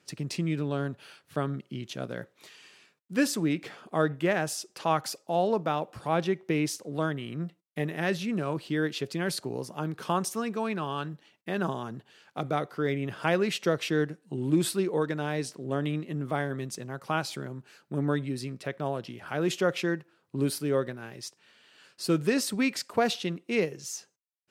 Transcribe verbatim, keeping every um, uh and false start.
to continue to learn from each other. This week, our guest talks all about project-based learning. And as you know, here at Shifting Our Schools, I'm constantly going on and on about creating highly structured, loosely organized learning environments in our classroom when we're using technology. Highly structured, loosely organized. So this week's question is,